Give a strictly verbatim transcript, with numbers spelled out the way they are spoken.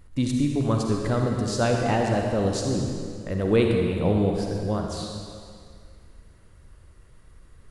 These people must have come into sight as I fell asleep, and awakened me almost at once.